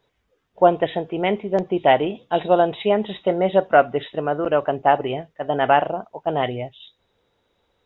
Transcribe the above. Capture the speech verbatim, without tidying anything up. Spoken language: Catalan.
Quant a sentiment identitari, els valencians estem més a prop d'Extremadura o Cantàbria que de Navarra o Canàries.